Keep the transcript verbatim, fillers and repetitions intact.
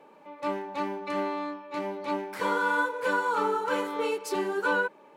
Come go with me to the